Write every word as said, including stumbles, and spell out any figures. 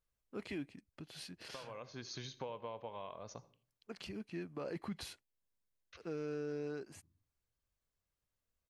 Ok, ok, pas de souci. Enfin voilà, c'est c'est juste par, par rapport à, à ça. Ok, ok, bah écoute, euh,